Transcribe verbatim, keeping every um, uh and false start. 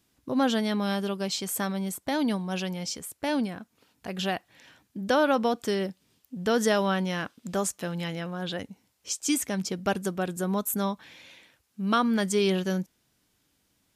Bo marzenia, moja droga, się same nie spełnią, marzenia się spełnia. Także do roboty, do działania, do spełniania marzeń. Ściskam Cię bardzo, bardzo mocno. Mam nadzieję, że ten